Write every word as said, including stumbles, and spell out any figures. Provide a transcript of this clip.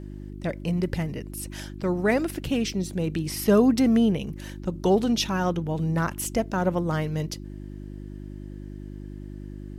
their independence. The ramifications may be so demeaning, the golden child will not step out of alignment